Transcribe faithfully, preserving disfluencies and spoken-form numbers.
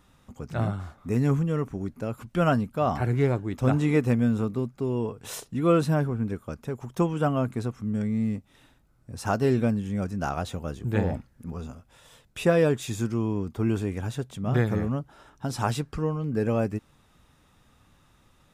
아. 내년 후년을 보고 있다가 급변하니까 다르게 가고 있다. 던지게 되면서도 또 이걸 생각해 보시면 될 것 같아요. 국토부 장관께서 분명히 사 대 일간지 중에 어디 나가셔가지고 네. 뭐 피아이알 지수로 돌려서 얘기를 하셨지만 네. 결론은 한 사십 퍼센트는 내려가야 돼.